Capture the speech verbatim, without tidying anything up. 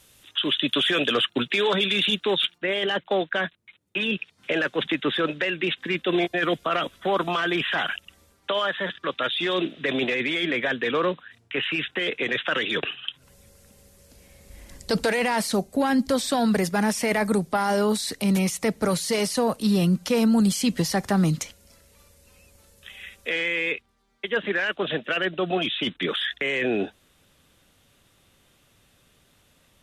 sustitución de los cultivos ilícitos de la coca y en la constitución del distrito minero para formalizar toda esa explotación de minería ilegal del oro que existe en esta región. Doctor Erazo, ¿cuántos hombres van a ser agrupados en este proceso y en qué municipio exactamente? Eh, ellos se irán a concentrar en dos municipios, en